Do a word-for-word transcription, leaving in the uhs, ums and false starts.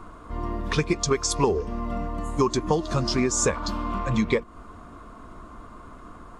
Click it to explore. Your default country is set, and you get